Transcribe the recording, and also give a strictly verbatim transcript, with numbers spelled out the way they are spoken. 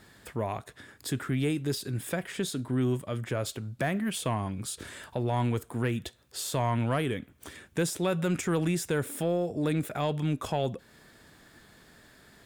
rock to create this infectious groove of just banger songs along with great songwriting. This led them to release their full-length album called